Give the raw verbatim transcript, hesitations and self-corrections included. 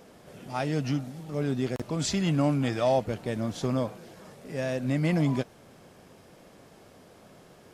Ma io voglio dire, consigli non ne do perché non sono eh, nemmeno in grado